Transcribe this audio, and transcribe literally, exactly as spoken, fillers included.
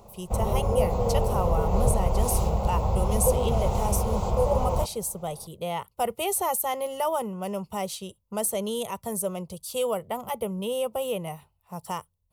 fi ta hanyar cakawa mazajensu wuƙa domin su illata su ko kuma kashe su baki ɗaya. Farfesa Sani Lawan Manumfashi, masani akan zamantakewar ɗan adam ne ya bayyana haka.